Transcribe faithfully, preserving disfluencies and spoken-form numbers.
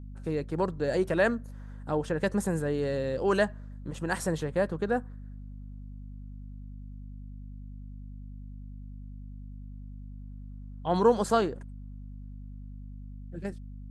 كي- كيبورد اي كلام، او شركات مثلا زي اولى مش من احسن الشركات وكده. عمرهم قصير.